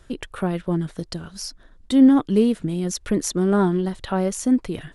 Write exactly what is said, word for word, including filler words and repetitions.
cried one of the doves. "Do not leave me as Prince Milan left Hyacinthia."